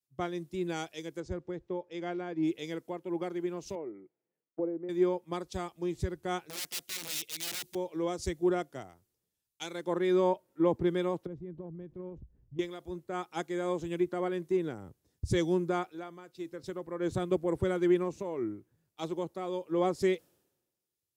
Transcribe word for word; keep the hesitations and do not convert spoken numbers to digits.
Valentina en el tercer puesto, Egalari en el cuarto lugar, Divino Sol. Por el medio marcha muy cerca Nakatomi, en el grupo lo hace Curaca. Ha recorrido los primeros trescientos metros y en la punta ha quedado Señorita Valentina. Segunda, La Machi, tercero progresando por fuera Divino Sol. A su costado lo hace